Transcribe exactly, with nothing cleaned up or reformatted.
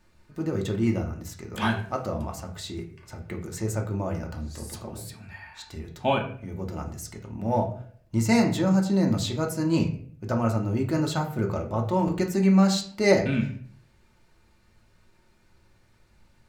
プでは一応リーダーなんですけど、はい、あとはまあ作詞作曲制作周りの担当とかもしているということなんですけども、にせんじゅうはちねんのしがつに歌丸さんのウィークエンドシャッフルからバトンを受け継ぎまして、うん、